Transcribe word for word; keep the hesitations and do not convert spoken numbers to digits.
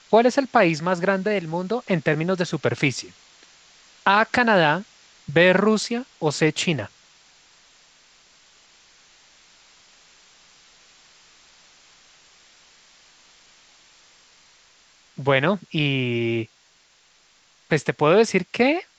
¿Cuál es el país más grande del mundo en términos de superficie? A, Canadá, B, Rusia o C, China. Bueno, y pues te puedo decir que